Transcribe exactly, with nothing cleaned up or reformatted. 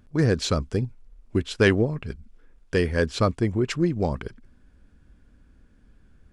We had something which they wanted. They had something which we wanted.